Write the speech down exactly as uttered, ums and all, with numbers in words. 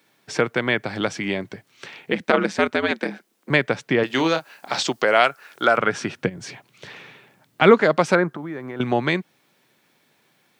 Establecerte metas es la siguiente. Establecerte metas, metas te ayuda a superar la resistencia. Algo que va a pasar en tu vida en el momento